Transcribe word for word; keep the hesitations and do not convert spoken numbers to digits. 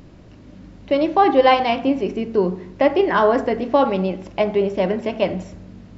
twenty four July nineteen sixty two thirteen hours thirty four minutes and twenty seven seconds